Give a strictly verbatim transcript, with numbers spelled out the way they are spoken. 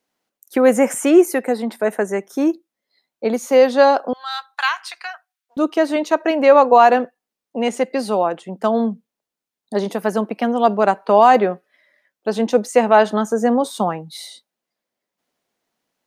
Que o exercício que a gente vai fazer aqui, ele seja uma prática do que a gente aprendeu agora nesse episódio. Então, a gente vai fazer um pequeno laboratório para a gente observar as nossas emoções.